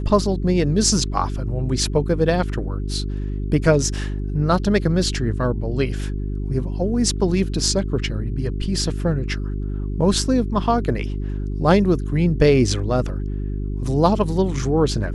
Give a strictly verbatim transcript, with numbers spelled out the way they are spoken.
puzzled me and Missus Boffin when we spoke of it afterwards, because, not to make a mystery of our belief, we have always believed a secretary to be a piece of furniture, mostly of mahogany, lined with green baize or leather, with a lot of little drawers in it